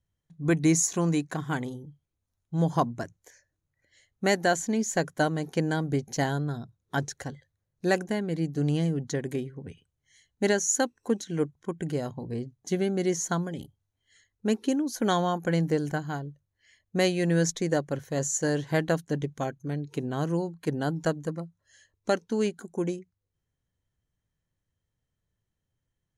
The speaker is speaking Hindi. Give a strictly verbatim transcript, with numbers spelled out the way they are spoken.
बडेसरों दी कहानी मुहब्बत। मैं दस नहीं सकता मैं किन्ना बेचैन हाँ अजकल। लगता है मेरी दुनिया ही उजड़ गई होवे, मेरा सब कुछ लुट पुट गया होवे जिवें मेरे सामने। मैं किनू सुनावां अपने दिल दा हाल। मैं यूनिवर्सिटी दा professor, had of the department, किन्ना रोब किन्ना दबदबा, पर तू एक कुड़ी।